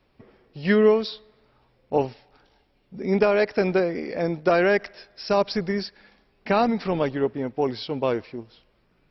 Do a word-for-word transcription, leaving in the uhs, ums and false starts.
euros of indirect and, uh, and direct subsidies coming from our European policies on biofuels.